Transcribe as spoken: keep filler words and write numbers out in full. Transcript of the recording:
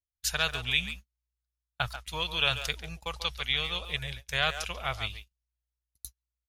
Sarah Dublin actuó durante un corto periodo en el Teatro Abbey.